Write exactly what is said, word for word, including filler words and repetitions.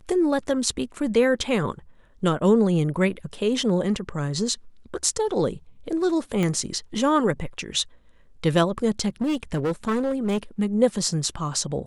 then let them speak for their town, not only in great occasional enterprises, but steadily in little fancies, genre pictures, developing a technique that will finally make magnificence possible.